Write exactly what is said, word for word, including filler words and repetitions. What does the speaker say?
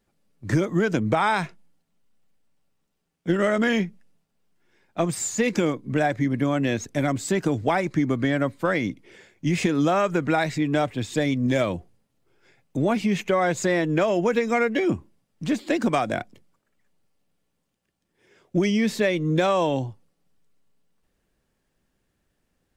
Good rhythm. Bye. You know what I mean? I'm sick of black people doing this, and I'm sick of white people being afraid. You should love the blacks enough to say no. Once you start saying no, what are they going to do? Just think about that. When you say no,